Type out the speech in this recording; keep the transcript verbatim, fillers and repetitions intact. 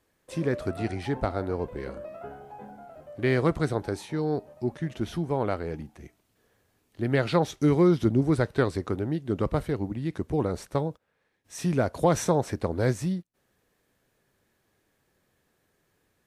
T-il être dirigé par un Européen? Les représentations occultent souvent la réalité. L'émergence heureuse de nouveaux acteurs économiques ne doit pas faire oublier que pour l'instant, si la croissance est en Asie,